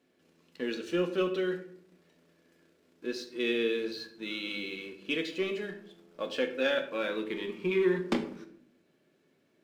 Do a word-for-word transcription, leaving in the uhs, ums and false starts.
Here's the fuel filter. This is the heat exchanger. I'll check that by looking in here.